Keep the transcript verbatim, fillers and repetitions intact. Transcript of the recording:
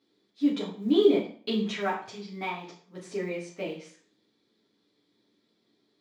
You don't mean it!" interrupted Ned, with serious face.